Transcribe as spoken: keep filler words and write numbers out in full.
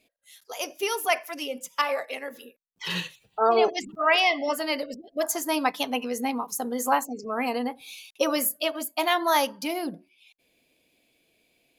It feels like for the entire interview. Oh. And it was Moran, wasn't it? It was, what's his name? I can't think of his name off somebody's last name's Moran, isn't it? It was, it was, and I'm like, dude,